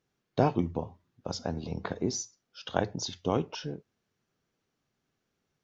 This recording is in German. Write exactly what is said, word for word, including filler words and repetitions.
Darüber, was ein Lenker ist, streiten sich deutsche